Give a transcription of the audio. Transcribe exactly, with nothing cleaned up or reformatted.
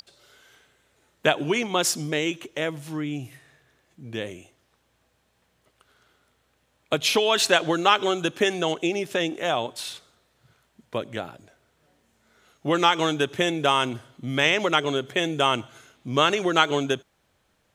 that we must make every day. A choice that we're not going to depend on anything else but God. We're not going to depend on man. We're not going to depend on money. We're not going to depend